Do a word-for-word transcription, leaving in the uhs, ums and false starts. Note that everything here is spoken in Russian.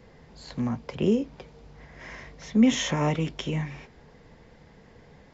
смотреть смешарики